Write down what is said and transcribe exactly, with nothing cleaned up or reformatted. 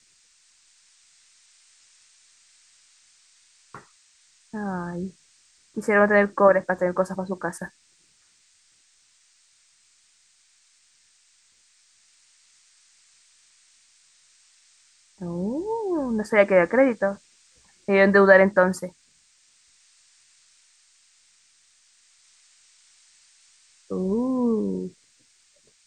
Ay, quisiera tener cobres para tener cosas para su casa. Uh, no sabía que había crédito. Me dio endeudar entonces. Uh,